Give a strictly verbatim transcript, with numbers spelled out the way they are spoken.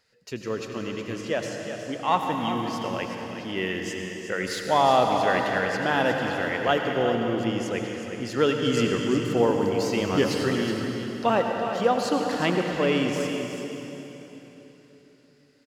to George Clooney because, yes, we often use the, like, he is very suave, he's very charismatic, he's very likable in movies, like, he's really easy to root for when you see him on yeah. the screen. But he also kind of plays